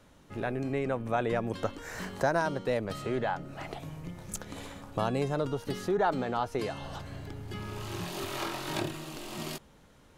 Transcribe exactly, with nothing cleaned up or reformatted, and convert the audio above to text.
Kyllä nyt niin on väliä, mutta tänään me teemme sydämen. Mä oon niin sanotusti sydämen asialla.